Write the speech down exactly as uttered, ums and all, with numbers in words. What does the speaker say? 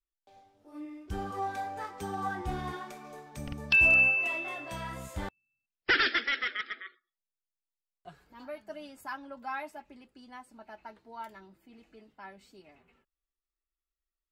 Number three, saang lugar sa Pilipinas matatagpuan ang Philippine Tarsier?